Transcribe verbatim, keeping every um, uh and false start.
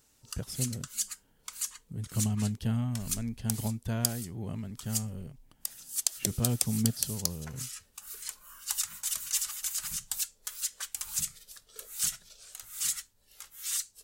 personne euh, mettre comme un mannequin, un mannequin grande taille ou un mannequin, euh, je sais pas, qu'on me mette sur... Euh,